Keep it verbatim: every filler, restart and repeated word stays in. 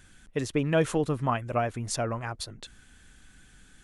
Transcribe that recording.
It has been no fault of mine that I have been so long absent.